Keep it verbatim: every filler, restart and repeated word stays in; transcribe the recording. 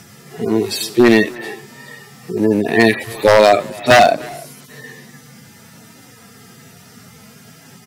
and you spin it, and then the ash will fall out the side.